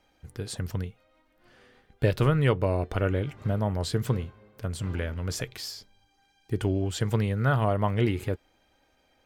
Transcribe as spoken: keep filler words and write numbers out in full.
symfoni. Beethoven jobbet parallelt med en annen symfoni, den som ble nummer seks. De to symfoniene har mange likheter.